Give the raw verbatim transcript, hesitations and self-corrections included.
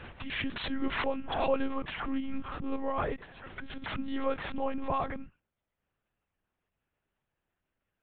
Die vier Züge von Hollywood Green The Ride besitzen jeweils neun Wagen.